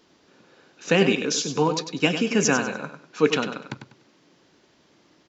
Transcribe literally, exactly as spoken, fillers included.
Thaddeus bought Yakikazana for Chana.